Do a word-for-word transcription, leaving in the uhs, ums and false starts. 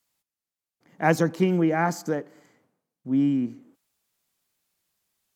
As our King, we ask that we